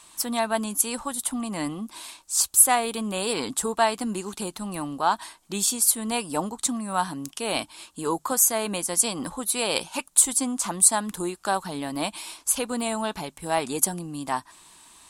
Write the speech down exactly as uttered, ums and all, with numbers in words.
소니 알바니지 호주 총리는 십사일인 내일 조 바이든 미국 대통령과 리시 수넥 영국 총리와 함께 이 오커스하에 맺어진 호주의 핵 추진 잠수함 도입과 관련해 세부 내용을 발표할 예정입니다.